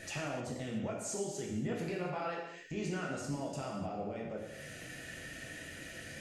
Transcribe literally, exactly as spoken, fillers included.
talent. And what's so significant about it, he's not in a small town, by the way, but